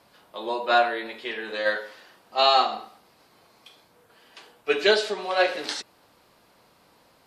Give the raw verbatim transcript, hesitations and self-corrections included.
a low battery indicator there. Um, but just from what I can see,